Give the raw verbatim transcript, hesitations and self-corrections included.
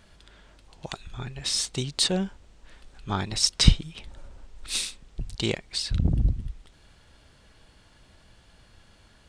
one minus theta minus t dx.